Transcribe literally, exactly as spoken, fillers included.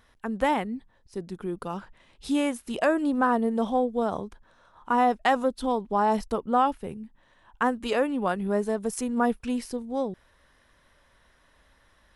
And then, said the Gruagach, he is the only man in the whole world I have ever told why I stopped laughing, and the only one who has ever seen my fleece of wool.